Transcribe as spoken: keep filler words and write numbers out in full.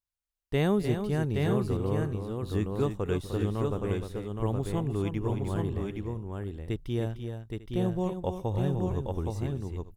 তেওঁ যেতিয়া নিজৰ দলৰ নিজৰ যোগ্য সদস্যজনৰ বাবে প্ৰমোচন লৈ দিব নোৱাৰিলে তেতিয়া তেওঁ বৰ অসহায় অনুভৱ কৰিছিল।